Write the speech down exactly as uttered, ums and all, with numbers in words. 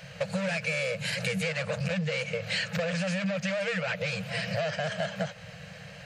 Locura que, que tiene, comprende. Por eso es el motivo de irme aquí.